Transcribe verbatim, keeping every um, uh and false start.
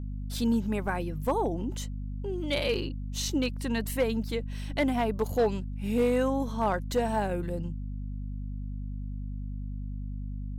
Je niet meer waar je woont? Nee, snikte het ventje en hij begon heel hard te huilen.